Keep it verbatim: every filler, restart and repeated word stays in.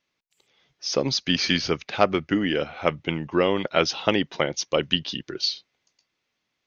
Some species of Tabebuia have been grown as honey plants by beekeepers.